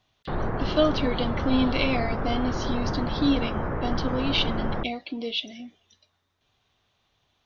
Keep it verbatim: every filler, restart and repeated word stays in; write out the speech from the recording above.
The filtered and cleaned air then is used in heating, ventilation and air conditioning.